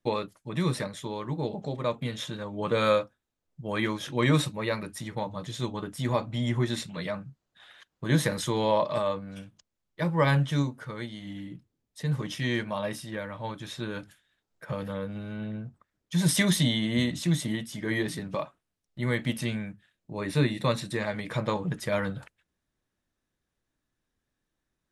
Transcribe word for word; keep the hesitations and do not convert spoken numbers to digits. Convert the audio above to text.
我我就想说，如果我过不到面试呢，我的我有我有什么样的计划吗？就是我的计划 B 会是什么样？我就想说，嗯，要不然就可以先回去马来西亚，然后就是可能就是休息休息几个月先吧，因为毕竟我也是一段时间还没看到我的家人的。